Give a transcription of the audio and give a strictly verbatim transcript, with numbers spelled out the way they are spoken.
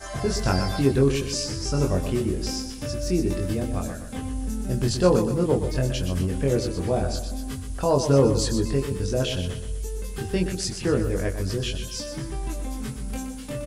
This time Theodosius, son of Arcadius, succeeded to the empire, and bestowing little attention on the affairs of the West, caused those who had taken possession to think of securing their acquisitions.